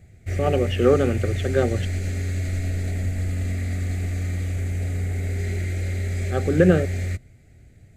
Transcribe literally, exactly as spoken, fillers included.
بس على برشلونة، ما انت بتشجع برشلونة. كلنا